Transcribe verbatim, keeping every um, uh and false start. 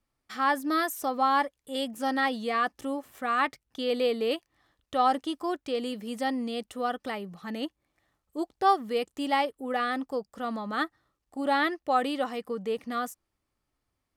जहाजमा सवार एकजना यात्रु फ्राट केलेले टर्कीको टेलिभिजन नेटवर्कलाई भने, उक्त व्यक्तिलाई उडानको क्रममा कुरान पढिरहेको देख्न सकिँदैन।